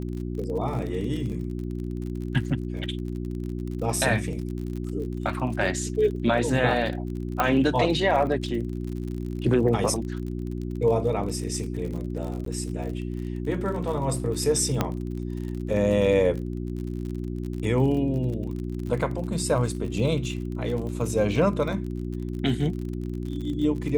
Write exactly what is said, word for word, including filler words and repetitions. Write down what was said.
coisa lá, e aí... É. Nossa, é, enfim. Acontece. Mas é, ainda Ó, tem geada aqui. Que vez em quando. Eu adorava esse, esse clima da, da cidade. Eu ia perguntar um negócio pra você, assim, ó. É, eu... Daqui a pouco eu encerro o expediente, aí eu vou fazer a janta, né? Uhum. E eu queria